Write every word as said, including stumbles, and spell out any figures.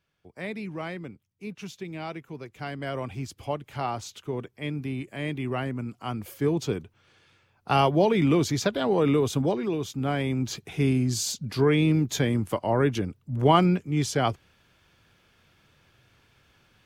Andy Raymond, interesting article that came out on his podcast called Andy Andy Raymond Unfiltered. Uh, Wally Lewis, he sat down with Wally Lewis, and Wally Lewis named his dream team for Origin. One New South